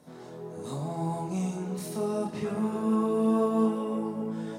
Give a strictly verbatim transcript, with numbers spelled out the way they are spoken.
Longing for pure